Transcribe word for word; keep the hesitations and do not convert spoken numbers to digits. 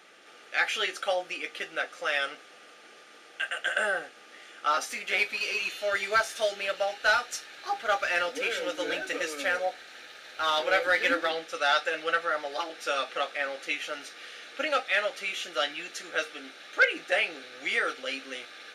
Actually, it's called the Echidna Clan. uh, C J P eighty-four U S told me about that. I'll put up an annotation with a link to his channel. Uh, whenever I get around to that, and whenever I'm allowed to put up annotations. Putting up annotations on YouTube has been pretty dang weird lately.